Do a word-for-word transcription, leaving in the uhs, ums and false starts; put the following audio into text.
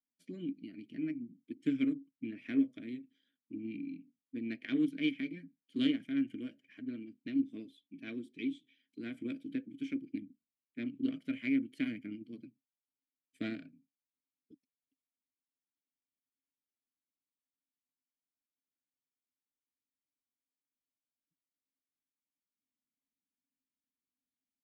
أصلًا يعني كأنك بتهرب من الحياة الواقعية، إمم، بإنك عاوز أي حاجة تضيّع فعلًا في الوقت لحد لمّا تنام وخلاص، أنت عاوز تعيش تضيّع في الوقت وتاكل وتشرب وتنام، فاهم؟ وده أكتر حاجة بتساعدك على الموضوع ده. ف